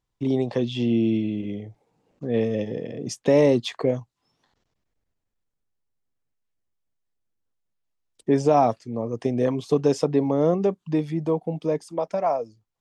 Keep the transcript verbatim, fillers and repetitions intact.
clínica de é, estética. Exato, nós atendemos toda essa demanda devido ao Complexo Matarazzo.